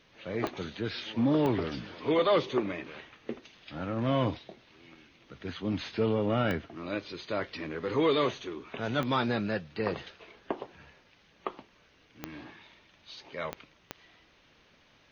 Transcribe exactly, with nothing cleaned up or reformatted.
Face was just smoldering. Who are those two men? I don't know. But this one's still alive. Well, that's the stock tender. But who are those two? Uh, never mind them. They're dead. Uh, scalp.